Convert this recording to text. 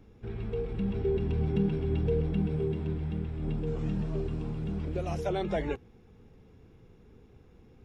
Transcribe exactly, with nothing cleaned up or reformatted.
الحمد لله على سلامتك.